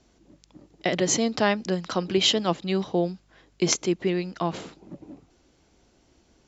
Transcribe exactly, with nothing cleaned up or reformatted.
at the same time the completion of new homes is tapering off